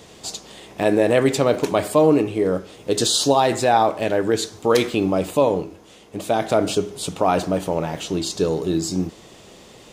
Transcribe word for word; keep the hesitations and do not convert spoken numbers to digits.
And then every time I put my phone in here, it just slides out and I risk breaking my phone. In fact, I'm su- surprised my phone actually still is in